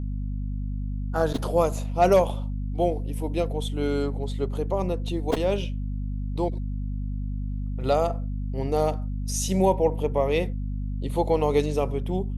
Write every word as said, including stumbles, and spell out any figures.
Ah, j'ai trop hâte. Alors, bon, il faut bien qu'on se le, qu'on se le prépare, notre petit voyage. Donc là, on a six mois pour le préparer. Il faut qu'on organise un peu tout.